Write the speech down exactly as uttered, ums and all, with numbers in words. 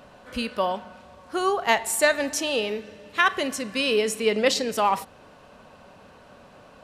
people who, at seventeen, happened to be, as the admissions officer